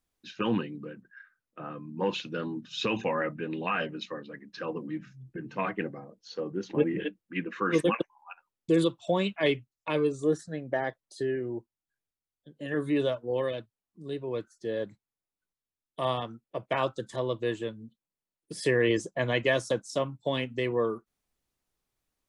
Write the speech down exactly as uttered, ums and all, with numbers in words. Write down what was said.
filming, but um, most of them so far have been live, as far as I can tell, that we've been talking about. So this might be, be the first well, one. There's a point I I was listening back to an interview that Laura Leibowitz did um, about the television series, and I guess at some point they were